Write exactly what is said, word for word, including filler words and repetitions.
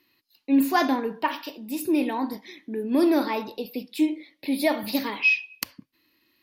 Une fois dans le parc Disneyland, le monorail effectue plusieurs virages.